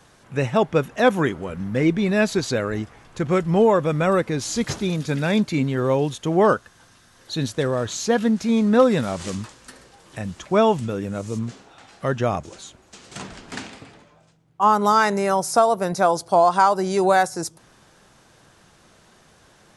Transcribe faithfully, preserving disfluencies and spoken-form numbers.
The help of everyone may be necessary to put more of America's sixteen to nineteen-year-olds to work, since there are seventeen million of them, and twelve million of them are jobless. Online, Neil Sullivan tells Paul how the U S is